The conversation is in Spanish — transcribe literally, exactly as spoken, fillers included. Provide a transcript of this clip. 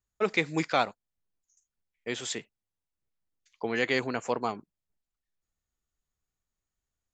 Lo que es muy caro, eso sí, como ya que es una forma